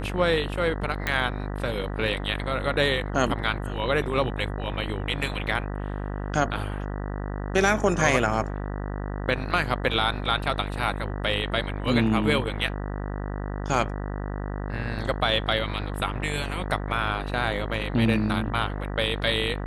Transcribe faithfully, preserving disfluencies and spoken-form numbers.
ช่วยช่วยพนักงานเสิร์ฟอะไรอย่างเงี้ยก็ก็ได้ทำงานครัวก็ได้ดูระบบในครัวมาอยู่นิดนึงเหมือนกันครับเป็นร้านคนไทยเหรอครับเป็นไม่ครับเป็นร้านร้านชาวต่างชาติครับไปไปเหมือนเวิร์กแอนด์ทราเวลอย่างเงี้ยครับอืมก็ไปไปประมาณสามเดือนแล้วก็กลับมาใช่ก็ไม่ไม่ได้นานมากเหมือนไปไป